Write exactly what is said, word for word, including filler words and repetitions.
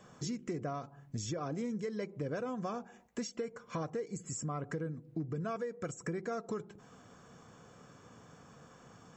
Ji têda ji aliyên gelek deveran ve tiştek hate îstîsmar kirin û bi navê Pirsgirêka Kurd